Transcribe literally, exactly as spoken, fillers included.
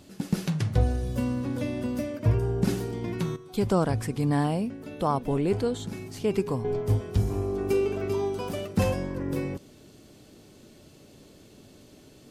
Και τώρα ξεκινάει το απολύτως σχετικό.